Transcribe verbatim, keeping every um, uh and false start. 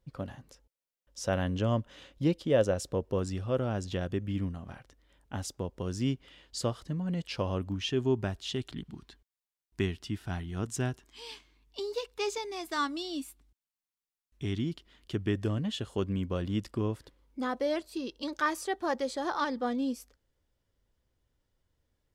می کنند. سرانجام یکی از اسباب بازی ها را از جعبه بیرون آورد. اسباب بازی ساختمان چهار گوشه و بدشکلی بود. برتی فریاد زد: این یک دژ نظامی است. اریک که به دانش خود میبالید گفت: نه برتی، این قصر پادشاه آلبانی است.